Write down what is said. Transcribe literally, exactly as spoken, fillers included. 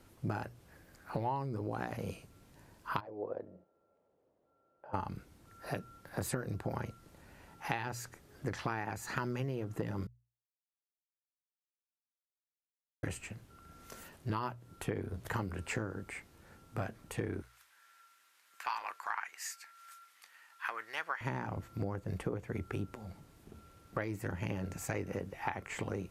But along the way, I would, um, at a certain point, ask the class how many of them were Christian. Not to come to church, but to follow Christ. I would never have more than two or three people raise their hand to say they'd actually